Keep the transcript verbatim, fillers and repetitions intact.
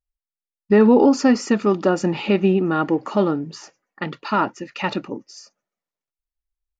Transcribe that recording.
There were also several dozen heavy marble columns and parts of catapults.